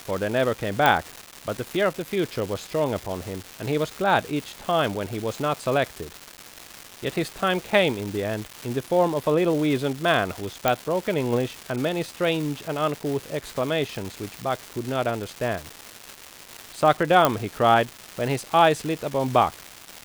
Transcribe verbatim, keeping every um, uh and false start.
for they never came back, but the fear of the future was strong upon him, and he was glad each time when he was not selected. Yet his time came in the end, in the form of a little weazened man who spat broken English and many strange and uncouth exclamations which Buck could not understand. "Sacre dame!" he cried, when his eyes lit upon Buck.